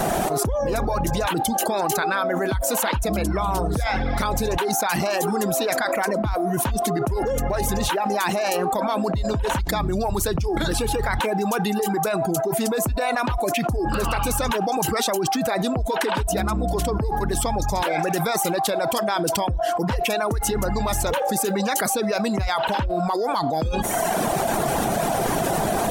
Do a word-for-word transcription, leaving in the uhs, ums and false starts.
Me about the beer, me too content. Now me relax, society me long. Counting the days ahead. When him say I can't cry about, we refuse to be broke. Boys in this yammy ahead. And come on, Mudi no basic me one was a joke. The shake I can't be more delay me banko. Kofi me see then I'm a cochico. The started some bomb of pressure with street. I didn't cook it and I'm going to rope with the summer call. Me the verse and the channel turn down my tongue. Or be a China with him and do myself. If you say me, I say we are meaning I upon my woman gone.